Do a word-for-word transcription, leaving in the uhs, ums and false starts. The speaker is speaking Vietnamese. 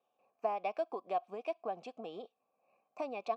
và đã có cuộc gặp với các quan chức Mỹ. Theo Nhà Trắng